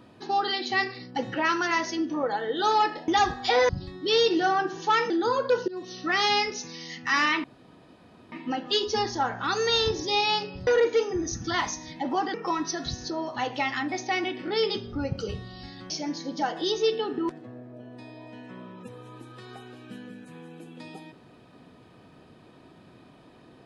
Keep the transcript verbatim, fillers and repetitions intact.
Modulation, my grammar has improved a lot. Love it. We learned fun, a lot of new friends, and my teachers are amazing. Everything in this class, I got the concepts so I can understand it really quickly. Which are easy to do.